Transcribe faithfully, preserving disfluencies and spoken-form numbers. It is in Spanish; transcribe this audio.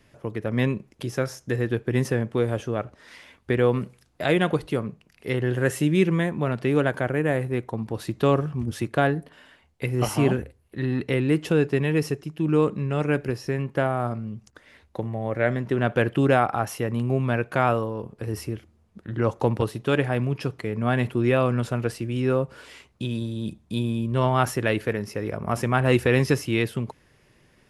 porque también quizás desde tu experiencia me puedes ayudar. Pero mm, hay una cuestión, el recibirme, bueno, te digo, la carrera es de compositor musical, es Ajá. decir, el, el hecho de tener ese título no representa mm, como realmente una apertura hacia ningún mercado, es decir, los compositores hay muchos que no han estudiado, no se han recibido y, y no hace la diferencia, digamos, hace más la diferencia si es un